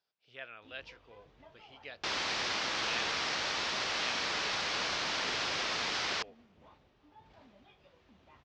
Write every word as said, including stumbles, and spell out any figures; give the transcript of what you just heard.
He had an electrical, but he got